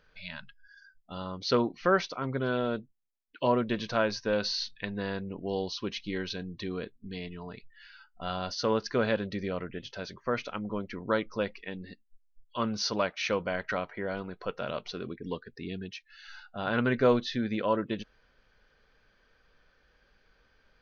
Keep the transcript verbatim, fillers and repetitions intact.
hand. Um, so first I'm gonna auto digitize this, and then we'll switch gears and do it manually. Uh, so let's go ahead and do the auto digitizing. First I'm going to right click and unselect show backdrop here. I only put that up so that we could look at the image, uh, and I'm going to go to the auto digitize